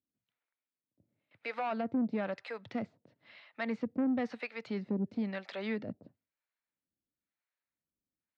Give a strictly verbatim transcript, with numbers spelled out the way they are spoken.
Vi valde att inte göra ett kubbtest, men i september så fick vi tid för rutinultraljudet.